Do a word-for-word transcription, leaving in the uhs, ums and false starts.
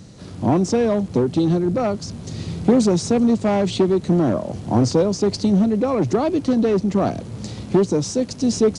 On sale, thirteen hundred bucks. Here's a seventy-five Chevy Camaro. On sale, sixteen hundred dollars. Drive it ten days and try it. Here's a sixty-six